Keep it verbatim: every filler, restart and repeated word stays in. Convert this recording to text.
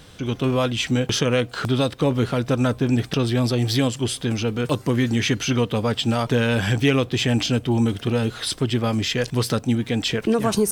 Przygotowywaliśmy szereg dodatkowych, alternatywnych rozwiązań w związku z tym, żeby odpowiednio się przygotować na te wielotysięczne tłumy, których spodziewamy się w ostatni weekend sierpnia. No właśnie.